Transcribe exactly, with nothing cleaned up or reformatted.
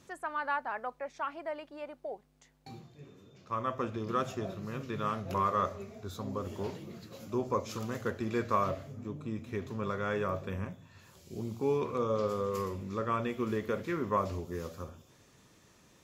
संवाददाता डॉक्टर शाहिद अली की ये रिपोर्ट। थाना पचदेवरा क्षेत्र में दिनांक बारह दिसंबर को दो पक्षों में कटीले तार जो कि खेतों में लगाए जाते हैं उनको लगाने को लेकर के विवाद हो गया था।